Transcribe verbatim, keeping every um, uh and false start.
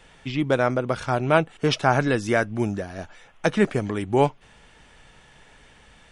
ژی بەرامبەر بە خانمان هێشتا هەر لە زیادبووندایە. ئەکرێ پێم بڵێ بۆ؟